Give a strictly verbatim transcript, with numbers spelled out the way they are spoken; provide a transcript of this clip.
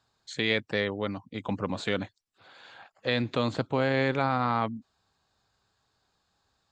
siete, bueno, y con promociones. Entonces, pues la,